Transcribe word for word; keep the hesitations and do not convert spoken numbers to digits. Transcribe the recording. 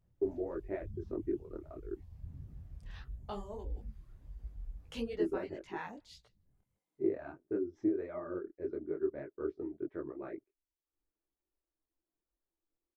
more attached to some people than others. Oh. Can you define attached? Yeah, does who they are as a good or bad person determine, like,